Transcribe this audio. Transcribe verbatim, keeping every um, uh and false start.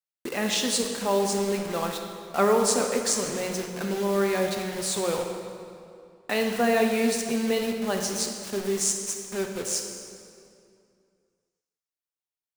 The ashes of coals and lignite are also excellent means of ameliorating the soil, and they are used in many places for this purpose.